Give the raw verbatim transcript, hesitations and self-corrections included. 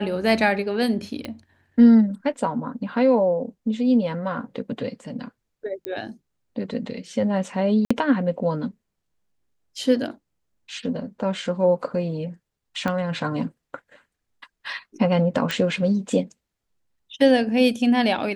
留在这儿这个问题。嗯，还早嘛，你还有你是一年嘛，对不对？在那儿，对对，对对对，现在才一半还没过呢。是的，是的，到时候可以商量商量，看看你导师有什么意见。是的，可以听他聊一